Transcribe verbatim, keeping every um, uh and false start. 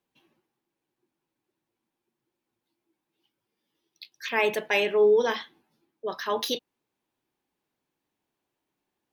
ใครจะไปรู้ล่ะว่าเขาคิด